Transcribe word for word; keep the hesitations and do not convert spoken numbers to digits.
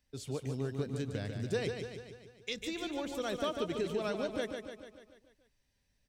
This is what Hillary Clinton did back in the day. It's even worse than I thought, though, because when I went back